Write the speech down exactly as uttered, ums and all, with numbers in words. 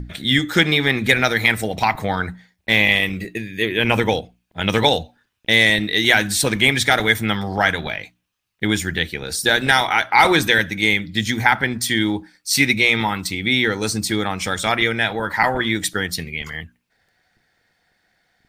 You couldn't even get another handful of popcorn and another goal, another goal. And yeah, so the game just got away from them right away. It was ridiculous. Now, I, I was there at the game. Did you happen to see the game on T V or listen to it on Sharks Audio Network? How were you experiencing the game, Aaron?